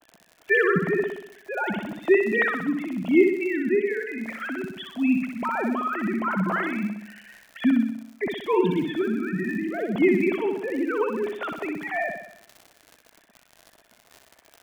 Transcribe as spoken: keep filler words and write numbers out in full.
Get in there and kind of tweak my mind and my brain to expose me to a new identity, right? Give me hope that, you know what, there's something past.